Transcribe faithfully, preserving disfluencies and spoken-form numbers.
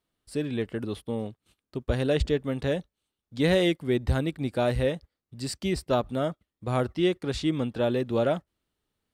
से रिलेटेड दोस्तों। तो पहला स्टेटमेंट है, यह एक वैधानिक निकाय है जिसकी स्थापना भारतीय कृषि मंत्रालय द्वारा